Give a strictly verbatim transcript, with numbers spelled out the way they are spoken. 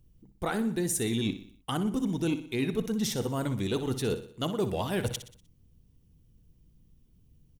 Prime day സെയിലിൽ അൻപത് മുതൽ എഴുപത്തഞ്ച് ശതമാനം വില കുറച്ച് നമ്മുടെ വായടച്ചു.